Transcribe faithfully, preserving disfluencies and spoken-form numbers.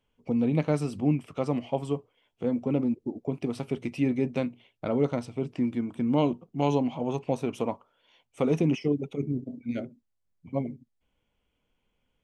كنا لينا كذا زبون في كذا محافظه، فاهم؟ كنا بن... كنت بسافر كتير جدا. انا بقول لك انا سافرت يمكن يمكن مع- معظم محافظات مصر بصراحه. فلقيت ان الشغل ده فادني جداً يعني.